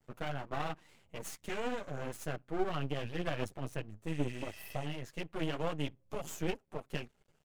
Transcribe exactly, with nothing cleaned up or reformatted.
avocat là-bas, est-ce que euh, ça peut engager la responsabilité des médecins? Est-ce qu'il peut y avoir des poursuites pour quelqu'un